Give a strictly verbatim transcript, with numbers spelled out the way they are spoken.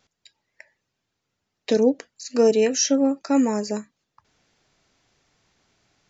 труп сгоревшего камаза